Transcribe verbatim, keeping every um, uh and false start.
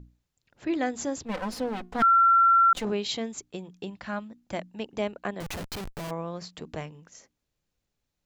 freelancers may also report fluctuations in income that make them unattractive borrowers to banks